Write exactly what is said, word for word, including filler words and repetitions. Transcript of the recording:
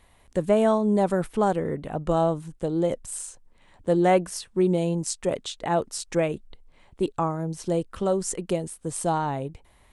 The veil never fluttered above the lips. The legs remained stretched out straight. The arms lay close against the side.